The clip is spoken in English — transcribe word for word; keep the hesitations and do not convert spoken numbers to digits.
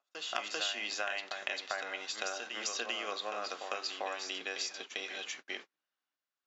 After she resigned as Prime Minister, Mister Lee was one of the first foreign leaders to pay her tribute.